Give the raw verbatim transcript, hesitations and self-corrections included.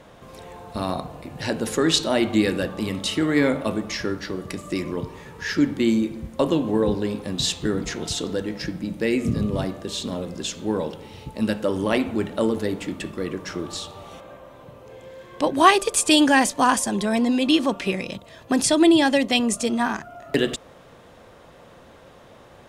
uh, had the first idea that the interior of a church or a cathedral should be otherworldly and spiritual, so that it should be bathed in light that's not of this world, and that the light would elevate you to greater truths. But why did stained glass blossom during the medieval period, when so many other things did not? It